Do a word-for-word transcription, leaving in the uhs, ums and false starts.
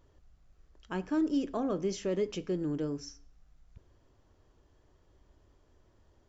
I can't eat all of this Shredded Chicken Noodles